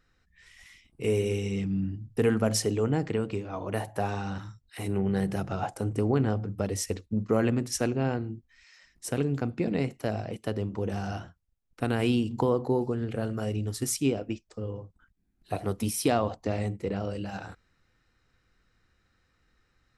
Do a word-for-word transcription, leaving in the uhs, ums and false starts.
Eh, pero el Barcelona creo que ahora está en una etapa bastante buena, al parecer. Probablemente salgan, salgan campeones esta, esta temporada. Están ahí codo a codo con el Real Madrid. No sé si has visto las noticias o te has enterado de la...